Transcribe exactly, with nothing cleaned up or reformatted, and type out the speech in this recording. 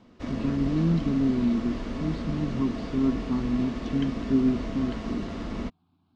Galileo Galilei, the first man who observed on Neptune through his telescope.